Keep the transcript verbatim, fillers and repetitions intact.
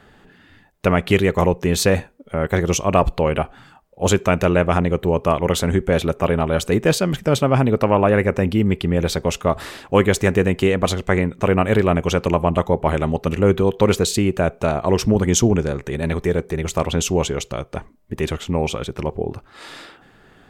Tämä kirja, kun haluttiin se käsikirjoitus adaptoida, osittain tälleen vähän niin kuin tuota luodakseen hypeiselle tarinalle, ja sitten itsessään myöskin tämmöisenä vähän niin kuin tavallaan jälkikäteen gimmikki mielessä, koska oikeastihan tietenkin Empire Strikes Backin tarina on erilainen kuin se, että ollaan vaan Dagobahilla, mutta nyt löytyy todiste siitä, että aluksi muutenkin suunniteltiin, ennen kuin tiedettiin niin kuin Star Warsin suosiosta, että miten se nousee sitten lopulta.